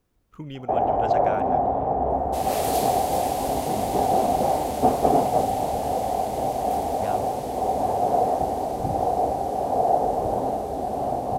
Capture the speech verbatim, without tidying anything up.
พรุ่งนี้มันวันหยุดราชการครับยาว